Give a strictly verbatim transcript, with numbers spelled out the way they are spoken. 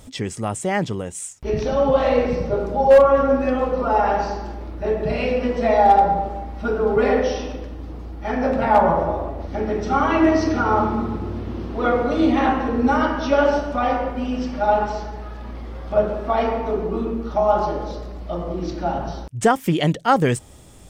Cheers, Los Angeles. It's always the poor and the middle class that pay the tab for the rich and the powerful. And the time has come where we have to not just fight these cuts, but fight the root causes of these cuts. Duffy and others